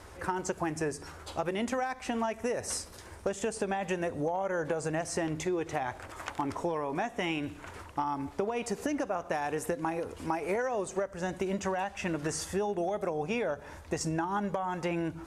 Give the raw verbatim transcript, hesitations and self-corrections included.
consequences of an interaction like this. Let's just imagine that water does an S N two attack on chloromethane. Um, the way to think about that is that my, my arrows represent the interaction of this filled orbital here, this non-bonding